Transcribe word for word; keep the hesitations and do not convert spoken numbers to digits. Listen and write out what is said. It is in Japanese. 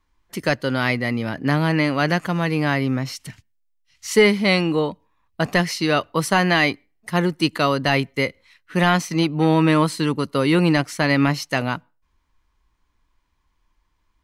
ティカとの間には長年わだかまりがありました。政変後、私は幼いカルティカを抱いてフランスに亡命をすることを余儀なくされましたが、